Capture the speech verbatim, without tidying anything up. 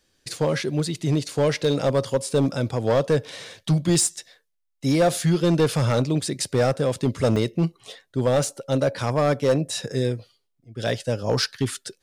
muss ich dich nicht vorstellen, aber trotzdem ein paar Worte. Du bist der führende Verhandlungsexperte auf dem Planeten. Du warst Undercover-Agent äh, im Bereich der Rauschgift,